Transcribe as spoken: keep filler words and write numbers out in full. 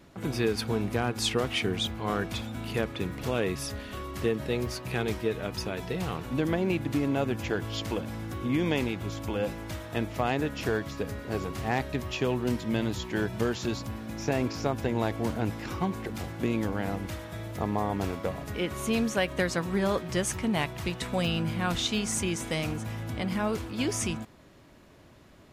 What happens is when God's structures aren't kept in place, then things kind of get upside down. There may need to be another church split. You may need to split and find a church that has an active children's minister versus saying something like we're uncomfortable being around a mom and a daughter. It seems like there's a real disconnect between how she sees things and how you see things.